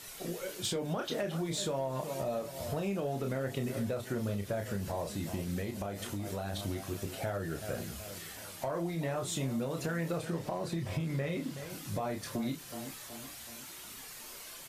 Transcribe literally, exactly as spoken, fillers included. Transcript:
So much as we saw uh, plain old American industrial manufacturing policy being made by tweet last week with the carrier thing, are we now seeing military industrial policy being made by tweet?